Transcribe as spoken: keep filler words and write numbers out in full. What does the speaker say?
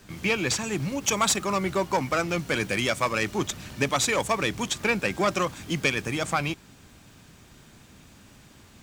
Piel le sale mucho más económico comprando en Peletería Fabra y Puig, de Paseo Fabra y Puig treinta y cuatro y Peletería Fanny